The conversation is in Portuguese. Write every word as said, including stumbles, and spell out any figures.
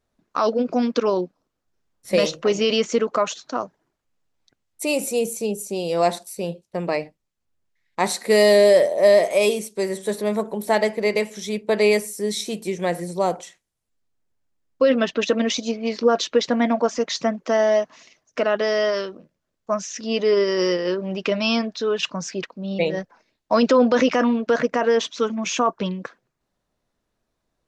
algum controle, mas Sim, depois iria ser o caos total. sim, sim, sim, sim, eu acho que sim, também. Acho que eh, é isso, pois as pessoas também vão começar a querer é fugir para esses sítios mais isolados. Pois, mas depois também nos sítios isolados depois também não consegues tanta, se calhar, eh, conseguir eh, medicamentos, conseguir Sim. comida, ou então barricar, um, barricar as pessoas num shopping.